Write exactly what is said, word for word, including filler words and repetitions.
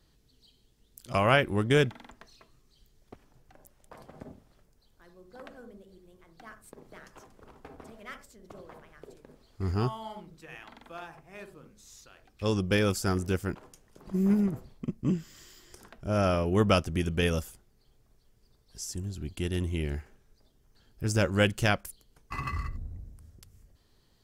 All right, we're good. I will go home in the evening, and that's that. Take an axe to the door if I have to. Uh-huh. Calm down, for heaven's sake. Oh, the bailiff sounds different. uh, we're about to be the bailiff. As soon as we get in here. There's that red-capped